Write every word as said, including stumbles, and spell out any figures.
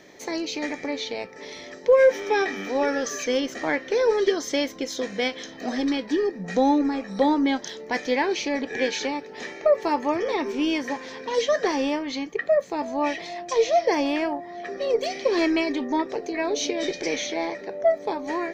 Saiu cheiro da precheca. Por favor, vocês, qualquer um de vocês que souber um remedinho bom, mas bom mesmo, para tirar o cheiro de precheca, por favor, me avisa. Ajuda eu, gente, por favor, ajuda eu. Me indique um remédio bom para tirar o cheiro de precheca, por favor.